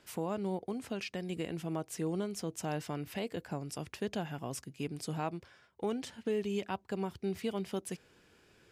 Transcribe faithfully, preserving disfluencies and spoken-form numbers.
vor, nur unvollständige Informationen zur Zahl von Fake-Accounts auf Twitter herausgegeben zu haben und will die abgemachten vierundvierzig